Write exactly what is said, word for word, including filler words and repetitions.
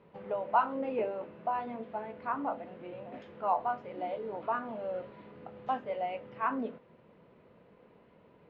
Lỗ băng bây giờ ba nhân ba khám ở bệnh viện có bác sĩ lấy lỗ băng, bác sĩ lấy khám nhịp